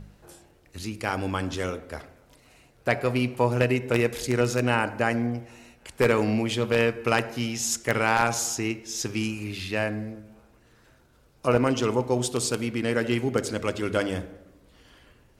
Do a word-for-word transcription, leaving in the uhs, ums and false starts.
Říká mu manželka. Takový pohledy, to je přirozená daň, kterou mužové platí z krásy svých žen. Ale manžel Vokousto se Výby nejraději vůbec neplatil daně.